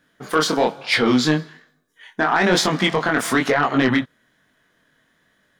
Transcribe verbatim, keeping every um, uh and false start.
First of all, chosen. Now, I know some people kind of freak out when they read